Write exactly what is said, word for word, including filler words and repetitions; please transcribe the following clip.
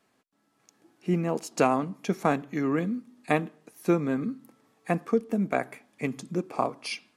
He knelt down to find Urim and Thummim and put them back into the pouch.